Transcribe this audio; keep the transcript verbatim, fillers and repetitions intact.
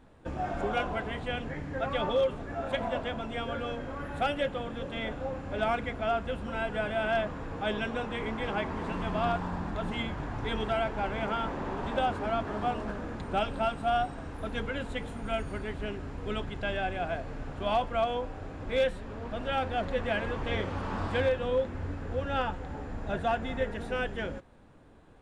Student federation ਅਤੇ ਹੋਰ ਸਿੱਖ ਜਥੇਬੰਦੀਆਂ ਵੱਲੋਂ ਸਾਂਝੇ ਤੌਰ ਦੇ ਉੱਤੇ ਐਲਾਨ ਕੇ ਕਾਲਾ ਦਿਵਸ ਮਨਾਇਆ ਜਾ ਰਿਹਾ ਹੈ। ਅੱਜ ਲੰਡਨ ਦੇ ਇੰਡੀਅਨ ਹਾਈ ਕਮਿਸ਼ਨ ਦੇ ਬਾਅਦ ਅਸੀਂ ਇਹ ਮੁਜ਼ਾਹਰਾ ਕਰ ਰਹੇ ਹਾਂ, ਜਿਹਦਾ ਸਾਰਾ ਪ੍ਰਬੰਧ ਦਲ ਖਾਲਸਾ ਅਤੇ ਬ੍ਰਿਟਿਸ਼ ਸਿੱਖ ਸਟੂਡੈਂਟ ਫੈਡਰੇਸ਼ਨ ਵੱਲੋਂ ਕੀਤਾ ਜਾ ਰਿਹਾ ਹੈ। ਸੋ ਆਓ ਭਰਾਓ, ਇਸ ਪੰਦਰਾਂ ਅਗਸਤ ਦੇ ਦਿਹਾੜੇ ਦੇ ਉੱਤੇ ਜਿਹੜੇ ਲੋਕ ਉਹਨਾਂ ਆਜ਼ਾਦੀ ਦੇ ਜਸ਼ਨਾਂ 'ਚ